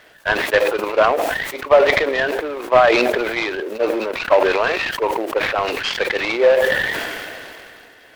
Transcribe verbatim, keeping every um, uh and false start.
antes da época do verão, e que basicamente vai intervir na zona dos caldeirões, com a colocação de estacaria,